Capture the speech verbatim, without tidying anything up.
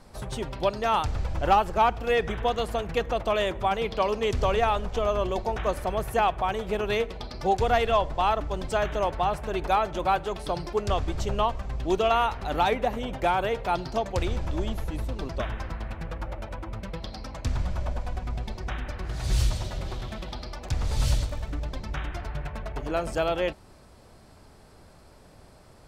बन्या राजघाट रे विपद संकेत तले पानी टलुनी तलिया अंचल लोकंक समस्या पानी घेर रे भोगराईर बार पंचायतर बास्तरी गाँ जोगाजोग संपूर्ण विच्छिन्न उदला राईडाही गाँव में कांथ पड़ी दुई शिशु मृत। विजिलेंस जाल